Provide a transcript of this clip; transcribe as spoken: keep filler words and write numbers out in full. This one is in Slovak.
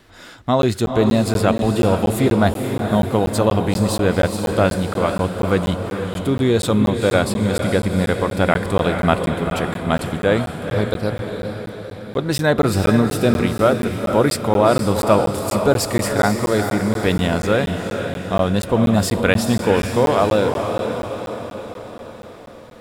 Malo ísť o peniaze za podiel vo firme, no okolo celého biznisu je viac otáznikov ako odpovedí. Študuje so mnou teraz investigatívny reportér Aktualit Martin Turček. Maťo, vítaj. Hej, Peter. Poďme si najprv zhrnúť ten prípad. Boris Kollár dostal od cyperskej schránkovej firmy peniaze. Nespomína si presne koľko, ale